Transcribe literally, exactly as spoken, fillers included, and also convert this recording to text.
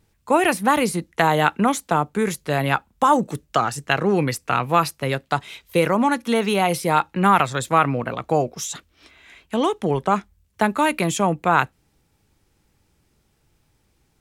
Koiras värisyttää ja nostaa pyrstöään ja paukuttaa sitä ruumistaan vasten, jotta feromonit leviäisi ja naaras olisi varmuudella koukussa. Ja lopulta tämän kaiken shown päät